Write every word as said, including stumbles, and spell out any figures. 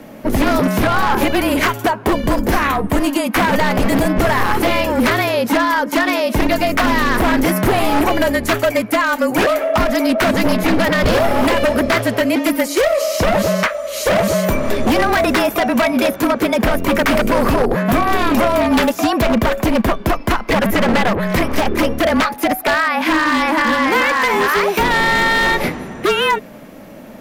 멈춰 히비리 핫밥 푹푹 파우 분위기 타올라 니들 눈 돌아 생하네 적전에 충격일 거야 펀치 스크린 홈런은 쳤고 내 다음을 위 어중이 도중이 중간하니 날 보고 다쳤던 이 뜻은 쉬쉬 You know what it is everyone it is come up in the ghost pick up pick up boo-hoo Boom boom 너네 심장이 박등이 퍽 퍽 퍽 펴로 to the metal Click clack click put them up to the sky high high high